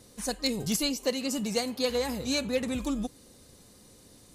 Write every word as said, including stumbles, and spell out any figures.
सकते हो, जिसे इस तरीके से डिजाइन किया गया है। ये बेड बिल्कुल